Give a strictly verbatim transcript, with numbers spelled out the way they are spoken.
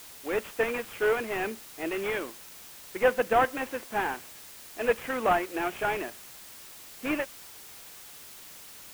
which thing is true in him and in you. Because the darkness is past, and the true light now shineth. He that